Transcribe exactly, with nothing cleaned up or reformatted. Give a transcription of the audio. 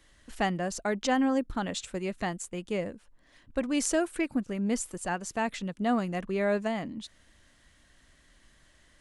offend us are generally punished for the offense they give, but we so frequently miss the satisfaction of knowing that we are avenged.